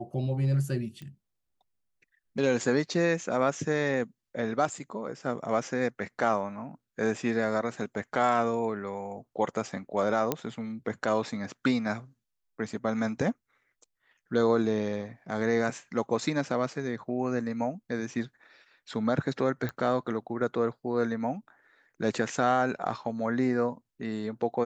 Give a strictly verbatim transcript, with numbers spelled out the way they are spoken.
¿O cómo viene el ceviche? Mira, el ceviche es a base, el básico es a, a base de pescado, ¿no? Es decir, agarras el pescado, lo cortas en cuadrados, es un pescado sin espinas principalmente. Luego le agregas, lo cocinas a base de jugo de limón, es decir, sumerges todo el pescado que lo cubra todo el jugo de limón, le echas sal, ajo molido y un poco